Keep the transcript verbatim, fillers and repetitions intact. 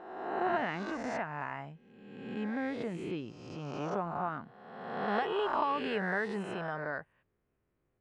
下来 ，emergency 紧急状况。Let me call the emergency number.